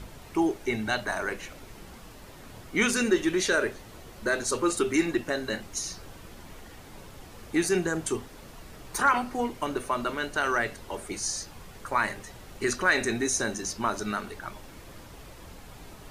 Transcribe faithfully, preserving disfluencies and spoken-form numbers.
to in that direction. Using the judiciary that is supposed to be independent, using them to trample on the fundamental right of his client. His client in this sense is Mazi Nnamdi Kanu.